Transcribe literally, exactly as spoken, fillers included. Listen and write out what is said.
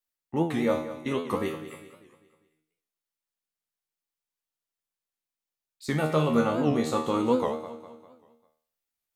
Lukija Ilkka Vilkka. Sinä talvena lumi satoi lokakuussa.